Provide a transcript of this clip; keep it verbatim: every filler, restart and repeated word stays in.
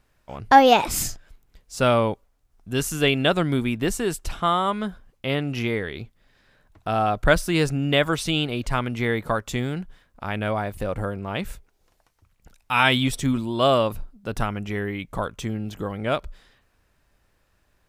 One. Oh, yes. So, this is another movie. This is Tom and Jerry. Uh, Presley has never seen a Tom and Jerry cartoon. I know I have failed her in life. I used to love the Tom and Jerry cartoons growing up.